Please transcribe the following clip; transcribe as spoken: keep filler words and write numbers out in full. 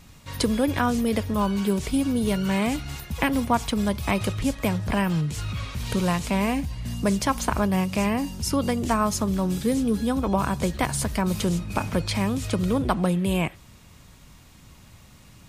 ជំរុញឲ្យមេដឹកនាំយោធាមីយ៉ាន់ម៉ាអនុវត្តចំណុចឯកភាពទាំងប្រាំតុលាការបញ្ចប់សវនាការសួរដេញដោលសំណុំរឿងញុះញង់របស់អតីតសកម្មជនបកប្រឆាំងចំនួនដប់បីនាក់